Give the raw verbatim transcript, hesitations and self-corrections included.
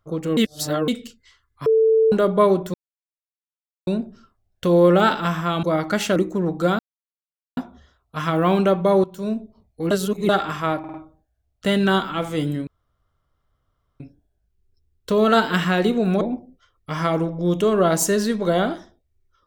roundabout toora aha bwakasharo kuruga aha roundabout orazugira aha Tena Avenue toora ahari bumosho aha ruguuto rwa Sezibwa